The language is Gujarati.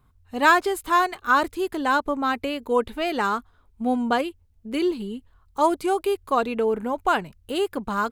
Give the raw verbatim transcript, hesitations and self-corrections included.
રાજસ્થાન આર્થિક લાભ માટે ગોઠવેલા મુંબઈ દિલ્હી ઔદ્યોગિક કોરિડોરનો પણ એક ભાગ